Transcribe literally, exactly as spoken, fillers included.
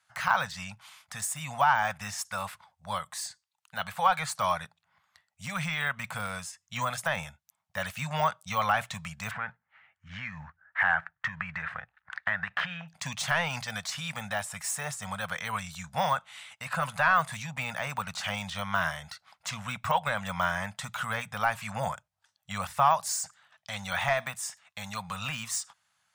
psychology to see why this stuff works. Now, before I get started, you're here because you understand that if you want your life to be different, you have to be different. And the key to change and achieving that success in whatever area you want, it comes down to you being able to change your mind, to reprogram your mind to create the life you want. Your thoughts and your habits and your beliefs